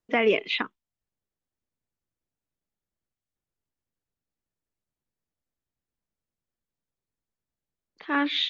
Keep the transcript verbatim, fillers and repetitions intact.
在脸上。它是